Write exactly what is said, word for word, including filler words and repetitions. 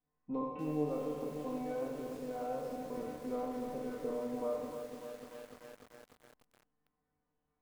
No tuvo las oportunidades deseadas y colectivamente le quedó en vano.